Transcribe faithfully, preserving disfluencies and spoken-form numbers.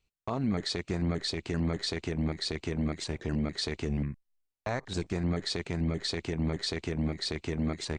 Un-Mexican Mexican Mexican Mexican Mexican Mexican Mexican Mexican Mexican Mexican Mexican Mexican